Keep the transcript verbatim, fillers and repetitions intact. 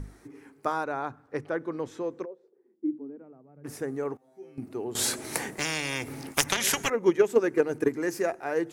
para estar con nosotros y poder alabar al Señor juntos. Eh, estoy súper orgulloso de que nuestra iglesia ha hecho